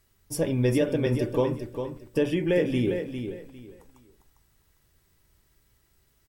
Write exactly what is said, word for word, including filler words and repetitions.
Inmediatamente con Terrible Lie.